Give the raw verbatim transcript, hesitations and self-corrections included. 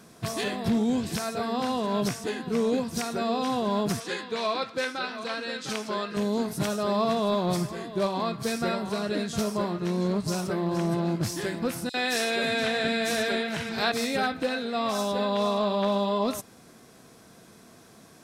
روح سلام روح سلام داد به منظر شما نوح سلام داد به منظر شما نوح سلام حسین علی عبدالله